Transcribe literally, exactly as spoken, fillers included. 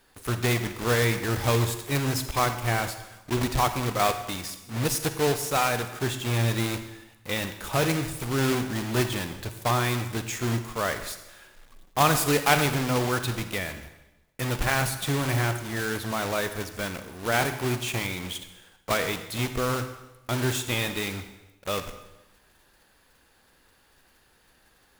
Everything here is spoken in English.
For David Gray, your host, in this podcast, we'll be talking about the mystical side of Christianity and cutting through religion to find the true Christ. Honestly, I don't even know where to begin. In the past two and a half years, my life has been radically changed by a deeper understanding of